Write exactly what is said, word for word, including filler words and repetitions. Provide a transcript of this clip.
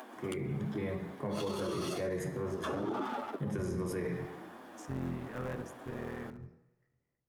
que incluyen confort, artificiales y cosas así. Entonces, no sé. Sí, a ver, este...